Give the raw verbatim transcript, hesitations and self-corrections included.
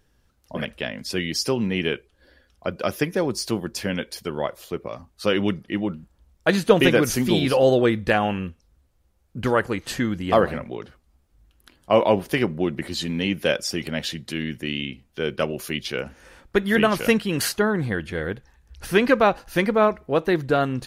on right. that game. So you still need it. I, I think they would still return it to the right flipper. So it would. It would. I just don't think it would singles... feed all the way down directly to the. I reckon it would. I, I think it would because you need that so you can actually do the the double feature. But you're feature. not thinking Stern here, Jared. Think about think about what they've done